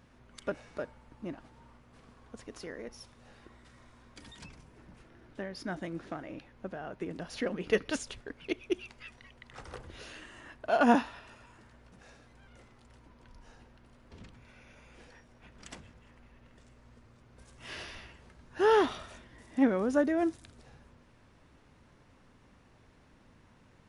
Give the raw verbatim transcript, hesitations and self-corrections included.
But, but, you know, let's get serious. There's nothing funny about the industrial meat industry. uh. Anyway, what was I doing?